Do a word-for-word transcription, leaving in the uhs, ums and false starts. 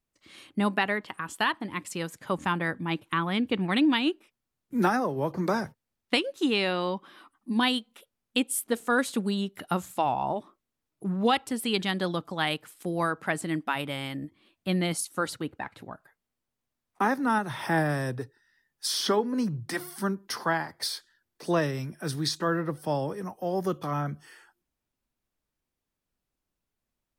No better to ask that than Axios co-founder Mike Allen. Good morning, Mike. Niala, welcome back. Thank you. Mike, it's the first week of fall. What does the agenda look like for President Biden in this first week back to work? I've not had so many different tracks playing as we started to fall in all the time.